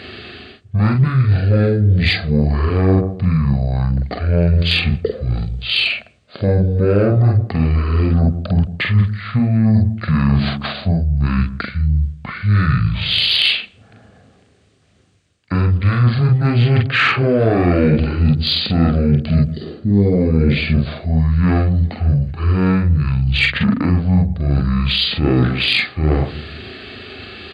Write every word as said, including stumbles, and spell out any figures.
Many homes were happier in consequence, for Monica had a particular gift for making peace, and even as a child had settled the quarrels of her young companions to everybody's satisfaction.